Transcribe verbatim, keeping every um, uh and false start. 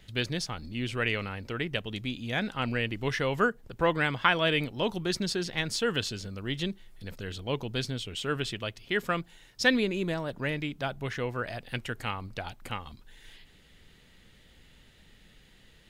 Business on News Radio nine thirty W B E N. I'm Randy Bushover, the program highlighting local businesses and services in the region. And if there's a local business or service you'd like to hear from, send me an email at randy dot bushover at entercom dot com.